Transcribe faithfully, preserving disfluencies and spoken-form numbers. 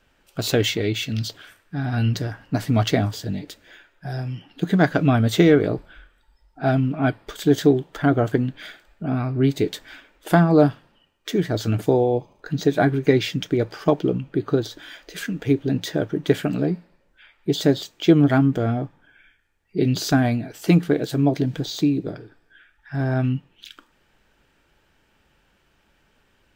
associations and uh, nothing much else in it. Um, looking back at my material, um, I put a little paragraph in, I'll read it. Fowler, two thousand four, considered aggregation to be a problem because different people interpret differently. It says Jim Rambo in saying, think of it as a modelling placebo. Um,